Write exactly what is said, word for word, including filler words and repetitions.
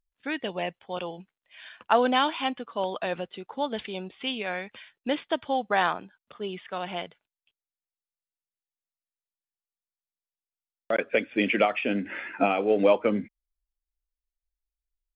through the web portal. I will now hand the call over to Core Lithium C E O, Mister Paul Brown. Please go ahead. All right, thanks for the introduction. Uh, warm welcome